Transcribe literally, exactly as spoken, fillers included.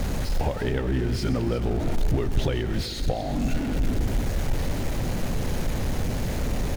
are areas in a level where players spawn.